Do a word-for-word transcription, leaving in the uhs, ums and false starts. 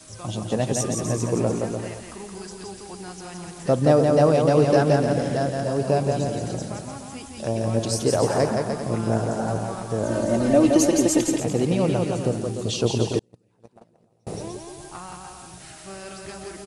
عشان تنافس الناس دي كلها. طب ناوي ناوي ناوي تعمل ناوي تعمل ماجستير او حاجه ولا يعني ناوي تسلك سلسله الاكاديميه ولا هتفضل في الشغل وكده؟